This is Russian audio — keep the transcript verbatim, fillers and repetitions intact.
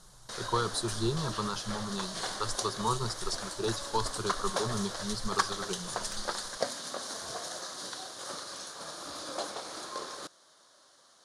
Такое обсуждение, по нашему мнению, даст возможность рассмотреть острые проблемы механизма разоружения.